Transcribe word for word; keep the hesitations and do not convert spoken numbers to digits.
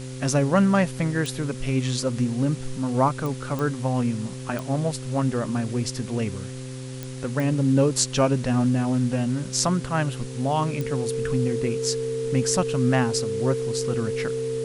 As I run my fingers through the pages of the limp, Morocco-covered volume, I almost wonder at my wasted labor. The random notes jotted down now and then, sometimes with long intervals between their dates, make such a mass of worthless literature.